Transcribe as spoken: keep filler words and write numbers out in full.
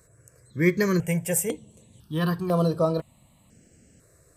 వీటిని మనం థింక్ చేసి ఏ రకంగా మనది కాంగ్రెస్